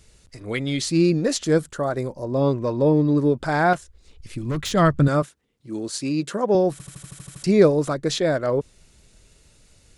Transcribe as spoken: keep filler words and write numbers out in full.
And when you see mischief trotting along the lone little path, if you look sharp enough, you will see trouble steals like a shadow.